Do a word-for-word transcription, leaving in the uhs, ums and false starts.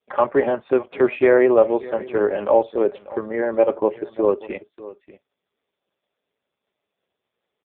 comprehensive tertiary level center and also its premier medical facility.